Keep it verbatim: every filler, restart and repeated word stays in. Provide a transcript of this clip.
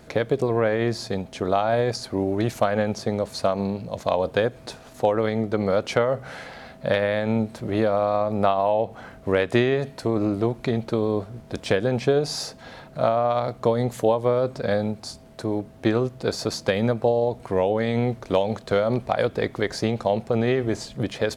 Capital raise in July through refinancing of some of our debt following the merger, and we are now ready to look into the challenges uh, going forward and to build a sustainable, growing, long-term biotech vaccine company with, which has